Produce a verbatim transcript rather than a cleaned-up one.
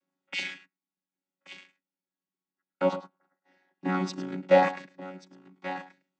Now he's moving back. Now he's moving back.